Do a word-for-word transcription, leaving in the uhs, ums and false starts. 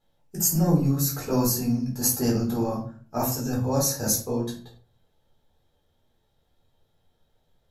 It's no use closing the stable door after the horse has bolted.